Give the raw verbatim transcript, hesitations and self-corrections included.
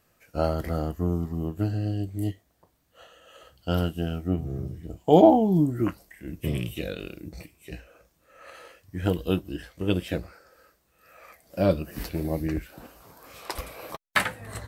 Şararururengi. Oh, look, you hell ugly. Look at the camera. Ah, look, it's my beard.